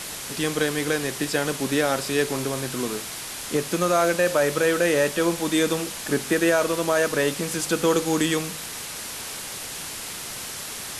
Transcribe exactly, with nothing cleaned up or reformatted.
A T M പ്രേമികളെ നെറ്റിച്ചാണ് പുതിയ R C I കൊണ്ടുവന്നിട്ടുള്ളത്. എത്തുന്നതാകട്ടെ വൈബ്രയുടെ ഏറ്റവും പുതിയതും കൃത്യതയാർന്നതുമായ ബ്രേക്കിംഗ് സിസ്റ്റത്തോടു കൂടിയും